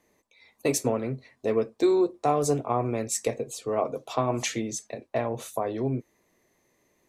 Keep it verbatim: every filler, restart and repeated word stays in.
Next morning, there were two thousand armed men scattered throughout the palm trees at El Fayoum.